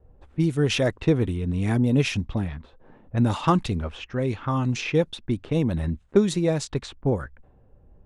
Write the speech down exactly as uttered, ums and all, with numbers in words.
Feverish activity in the ammunition plants, and the hunting of stray Han ships became an enthusiastic sport.